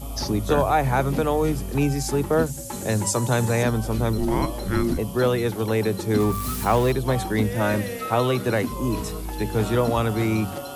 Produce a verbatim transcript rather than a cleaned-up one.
sleeper? So I haven't been always an easy sleeper, and sometimes I am and sometimes it really is related to how late is my screen time, how late did I eat, because you don't want to be